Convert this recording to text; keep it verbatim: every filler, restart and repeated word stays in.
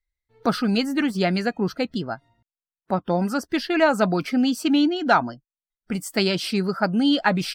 пошуметь с друзьями за кружкой пива. Потом заспешили озабоченные семейные дамы. Предстоящие выходные обещали